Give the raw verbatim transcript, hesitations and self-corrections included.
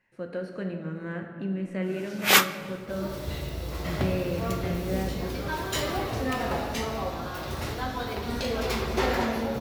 fotos con mi mamá y me salieron varias fotos de, de Navidad.